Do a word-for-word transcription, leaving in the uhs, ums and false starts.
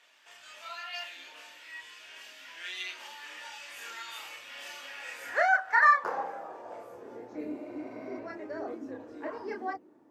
Three. Come on. You want to go? I think you want.